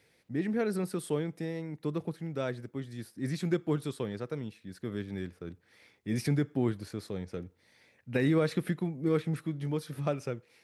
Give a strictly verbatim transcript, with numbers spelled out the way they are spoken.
Mesmo realizando seu sonho, tem toda a continuidade depois disso. Existe um depois do seu sonho, exatamente isso que eu vejo nele, sabe? Existe um depois do seu sonho, sabe? Daí eu acho que eu fico, eu acho que eu fico desmotivado, sabe?